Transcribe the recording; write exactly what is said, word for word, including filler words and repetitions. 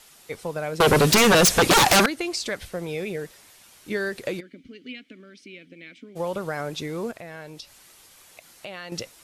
grateful that I was able to do this, but yeah, everything's stripped from you. You're, you're, you're completely at the mercy of the natural world around you, and, and